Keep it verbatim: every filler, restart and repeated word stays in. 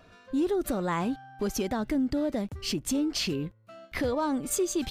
一路走来，我学到更多的是坚持，渴望细细